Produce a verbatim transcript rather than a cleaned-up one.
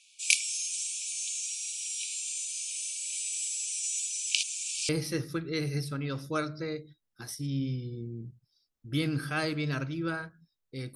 Ese, fue, ese sonido fuerte, así bien high, bien arriba, eh,